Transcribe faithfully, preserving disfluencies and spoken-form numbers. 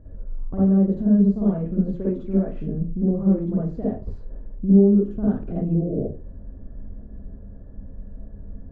I neither turned aside from the straight direction, nor hurried my steps, nor looked back any more.